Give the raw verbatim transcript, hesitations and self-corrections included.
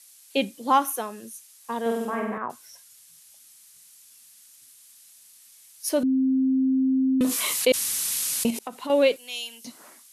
it blossoms out of my mouth. So is a poet named